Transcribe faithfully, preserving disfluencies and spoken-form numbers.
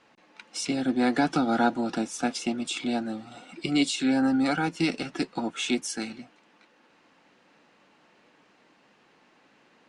Сербия готова работать со всеми членами и нечленами ради этой общей цели.